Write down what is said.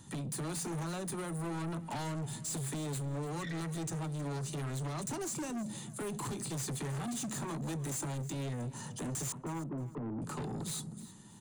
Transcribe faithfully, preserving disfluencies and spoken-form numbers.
speak to us, and hello to everyone on Sophia's ward. Lovely to have you all here as well. Tell us then, very quickly, Sophia, how did you come up with this idea then to start these daily calls?